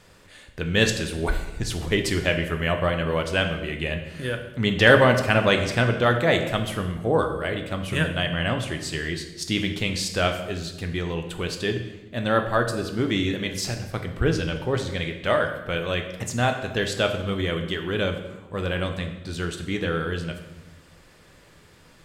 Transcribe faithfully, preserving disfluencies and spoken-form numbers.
The Mist is way, is way too heavy for me. I'll probably never watch that movie again. Yeah. I mean, Darabahn's kind of like, he's kind of a dark guy. He comes from horror, right? He comes from yeah. the Nightmare on Elm Street series. Stephen King's stuff is can be a little twisted. And there are parts of this movie, I mean, it's set in a fucking prison. Of course it's going to get dark. But, like, it's not that there's stuff in the movie I would get rid of or that I don't think deserves to be there or isn't a